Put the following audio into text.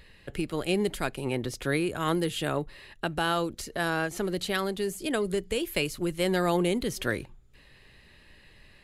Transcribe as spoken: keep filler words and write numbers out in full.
people in the trucking industry on the show about uh, some of the challenges, you know, that they face within their own industry.